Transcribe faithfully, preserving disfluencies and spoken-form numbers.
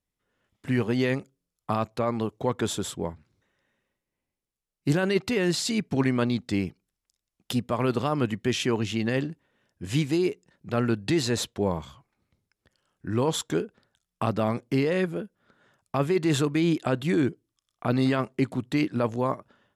Plus rien à attendre quoi que ce soit. Il en était ainsi pour l'humanité, qui, par le drame du péché originel, vivait dans le désespoir. Lorsque Adam et Ève avaient désobéi à Dieu en ayant écouté la voix